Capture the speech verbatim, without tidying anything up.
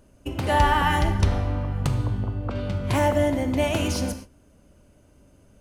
God, heaven and nations.